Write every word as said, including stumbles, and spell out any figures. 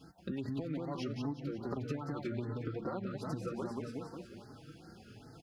ніхто не може бути притягнутий до відповідальності за вислів.